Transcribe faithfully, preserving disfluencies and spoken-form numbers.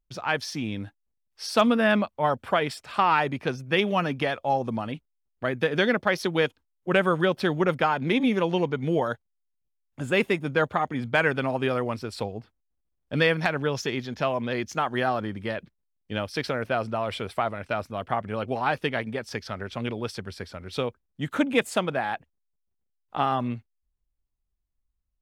I've seen, some of them are priced high because they want to get all the money, right? They're going to price it with whatever a realtor would have gotten, maybe even a little bit more, because they think that their property is better than all the other ones that sold. And they haven't had a real estate agent tell them that it's not reality to get, you know, six hundred thousand dollars for this five hundred thousand dollars property. They're like, well, I think I can get six hundred, so I'm going to list it for six hundred. So you could get some of that. Um,